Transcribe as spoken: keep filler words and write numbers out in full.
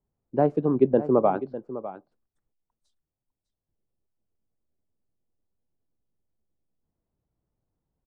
ده هيفيدهم جدا فيما بعد. جدا فيما بعد